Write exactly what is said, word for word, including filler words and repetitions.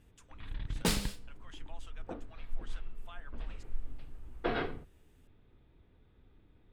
twenty-four seven. And of course, you've also got the twenty-four seven fireplace.